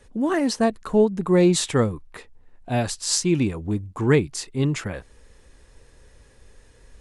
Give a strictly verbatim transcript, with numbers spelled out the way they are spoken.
"Why is that called the grey stroke?" asked Celia with great interest.